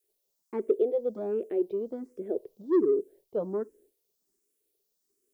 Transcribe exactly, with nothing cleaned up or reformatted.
At the end of the day, I do this to help you feel more